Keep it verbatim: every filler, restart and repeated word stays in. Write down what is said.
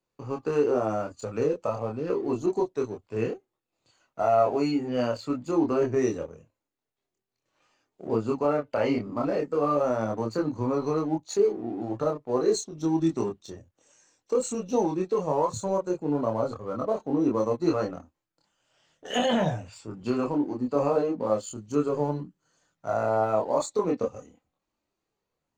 হতে আ চলে তাহলে অজু করতে, করতে আ ওই আ সূর্য উদয় হয়ে যাবে। অজু করার টাইম মানে তো আ বলছেন ঘুমে, ঘুমে উঠছে, উ উঠার পরে সূর্য উদিত হচ্ছে। তো সূর্য উদিত হওয়ার সময়তে কোনো নামাজ হবে না বা কোনো ইবাদতই হয় না। সূর্য যখন উদিত হয় বা সূর্য যখন আ অস্তমিত হয়